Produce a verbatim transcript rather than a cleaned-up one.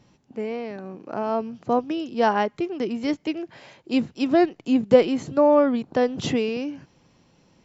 Damn. Um, for me, yeah, I think the easiest thing, if even if there is no return tray,